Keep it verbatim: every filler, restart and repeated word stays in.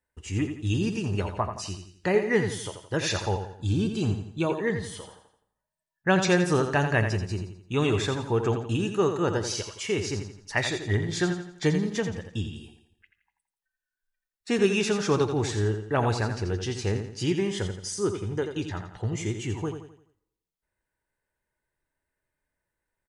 局一定要放弃，该认怂的时候一定要认怂，让圈子干干净净，拥有生活中一个个的小确幸，才是人生真正的意义。这个医生说的故事让我想起了之前吉林省四平的一场同学聚会。